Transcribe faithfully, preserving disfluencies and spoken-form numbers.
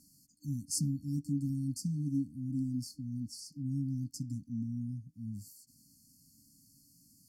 Uh, so I can guarantee the audience wants, will want to get more of